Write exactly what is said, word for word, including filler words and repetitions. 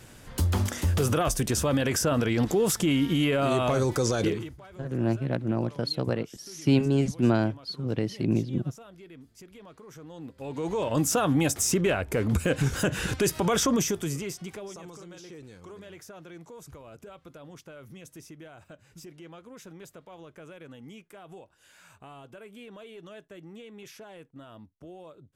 Здравствуйте, с вами Александр Янковский и, и Павел Казарин. Семизма, семизма. Сергей Макрушин, он ого-го, он сам вместо себя, как бы. То есть, по большому счету, здесь никого нет, кроме, кроме Александра Янковского, да, потому что вместо себя Сергей Макрушин, вместо Павла Казарина никого. А, дорогие мои, но это не мешает нам по